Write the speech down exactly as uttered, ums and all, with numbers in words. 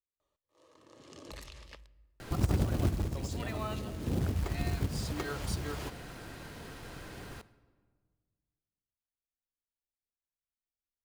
six twenty-one. And severe, severe.